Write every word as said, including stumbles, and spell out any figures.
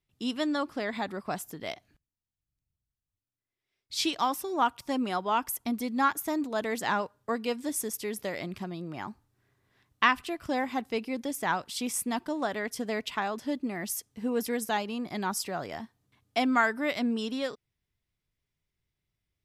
even though Claire had requested it. She also locked the mailbox and did not send letters out or give the sisters their incoming mail. After Claire had figured this out, she snuck a letter to their childhood nurse who was residing in Australia, and Margaret immediately